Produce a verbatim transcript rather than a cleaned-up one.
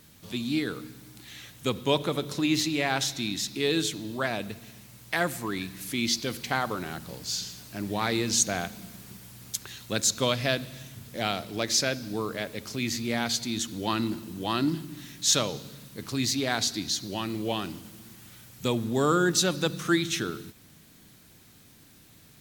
the year. The book of Ecclesiastes is read every Feast of Tabernacles. And why is that? Let's go ahead. Uh, like I said, we're at Ecclesiastes one one. So, Ecclesiastes one one. The words of the preacher